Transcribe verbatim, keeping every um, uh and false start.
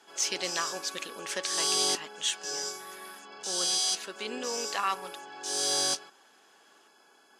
dass hier die Nahrungsmittelunverträglichkeiten spielen. Und die Verbindung Darm und